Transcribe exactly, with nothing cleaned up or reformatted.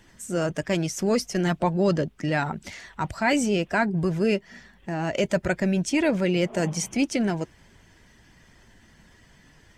такая несвойственная погода для Абхазии. Как бы вы это прокомментировали? Это действительно вот